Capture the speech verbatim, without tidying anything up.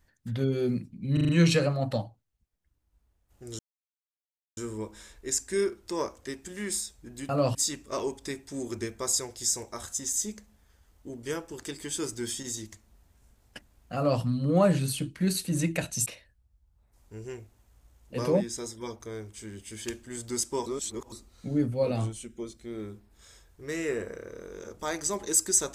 de mieux gérer mon temps. Je vois. Est-ce que toi, t'es plus du Alors, type à opter pour des passions qui sont artistiques ou bien pour quelque chose de physique? alors moi, je suis plus physique qu'artistique. Mhm. Et Bah toi? oui, ça se voit quand même. Tu, tu fais plus de sport. Oui, Donc voilà. je suppose que... Mais euh, par exemple, est-ce que ça